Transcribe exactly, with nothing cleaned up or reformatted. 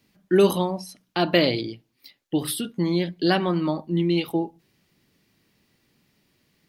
Laurence Abeille pour soutenir l'amendement numéro